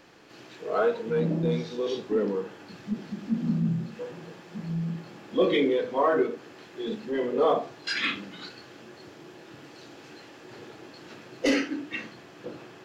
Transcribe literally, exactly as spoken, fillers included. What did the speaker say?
Try to make things a little grimmer. Looking at Marduk is grim enough.